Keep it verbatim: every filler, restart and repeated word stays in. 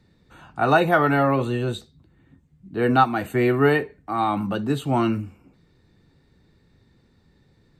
I like habaneros. They just, they're not my favorite. Um, but this one,